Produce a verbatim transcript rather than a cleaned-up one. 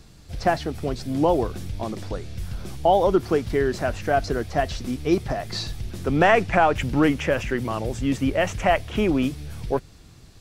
attachment points lower on the plate. All other plate carriers have straps that are attached to the apex. The mag pouch Brigg chest rig models use the S-Tac Kiwi or